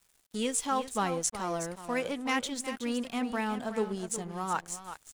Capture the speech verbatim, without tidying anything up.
He is helped by his color, for it matches the green and brown of the weeds and rocks.